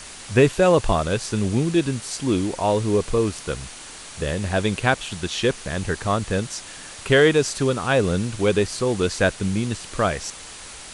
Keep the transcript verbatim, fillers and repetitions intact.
They fell upon us, and wounded and slew all who opposed them. Then, having captured the ship and her contents, carried us to an island, where they sold us at the meanest price.